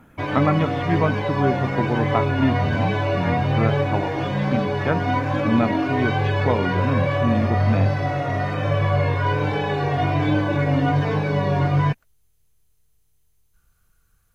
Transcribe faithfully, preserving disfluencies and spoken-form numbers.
강남역 십일 번 출구에서 도보로 딱 일 분, 글라스타워 칠 층에 위치한 강남 클리어 치과 의료는 이십칠 분에